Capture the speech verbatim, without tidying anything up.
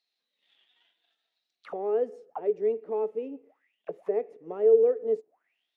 Cause I drink coffee. Effect, my alertness.